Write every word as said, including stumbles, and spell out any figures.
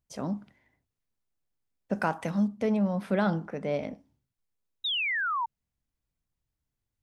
ションとかって本当にもうフランクで、